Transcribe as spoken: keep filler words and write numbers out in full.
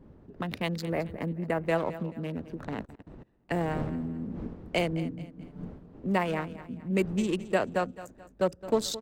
mijn grenzen legt en wie daar wel of niet mee naartoe gaat. Um, en nou ja, met wie ik dat, dat, dat kost